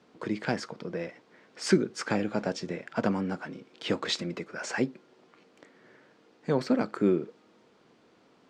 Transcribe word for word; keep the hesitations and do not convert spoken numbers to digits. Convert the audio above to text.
繰り返すことですぐ使える形で頭の中に記憶してみてください。おそらく